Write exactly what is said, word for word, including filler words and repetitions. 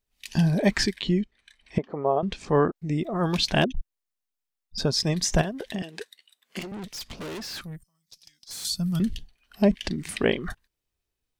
uh, execute a command for the armor stand. So it's named stand, and in its place we're going to do summon item frame.